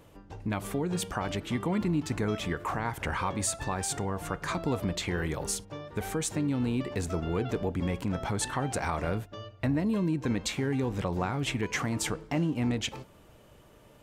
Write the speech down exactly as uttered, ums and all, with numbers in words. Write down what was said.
Now for this project, you're going to need to go to your craft or hobby supply store for a couple of materials. The first thing you'll need is the wood that we'll be making the postcards out of, and then you'll need the material that allows you to transfer any image